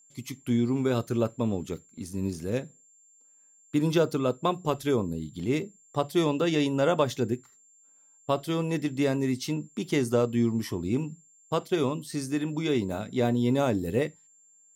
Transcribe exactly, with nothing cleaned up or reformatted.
küçük duyurum ve hatırlatmam olacak izninizle. Birinci hatırlatmam Patreon'la ilgili. Patreon'da yayınlara başladık. Patreon nedir diyenler için bir kez daha duyurmuş olayım. Patreon sizlerin bu yayına, yani Yeni Hallere